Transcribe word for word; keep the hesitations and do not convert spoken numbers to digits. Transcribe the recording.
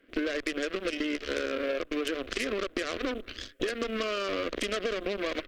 اللاعبين هذوما اللي بوجههم خير وربي يعاونهم، لانهم في نظرهم هما